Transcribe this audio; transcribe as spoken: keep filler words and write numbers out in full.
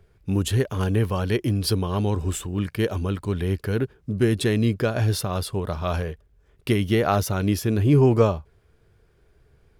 مجھے آنے والے انضمام اور حصول کے عمل کو لے کر بے چینی کا احساس ہو رہا ہے کہ یہ آسانی سے نہیں ہوگا۔